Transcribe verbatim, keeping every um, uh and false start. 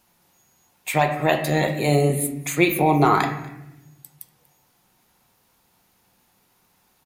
Triquetra is three four nine.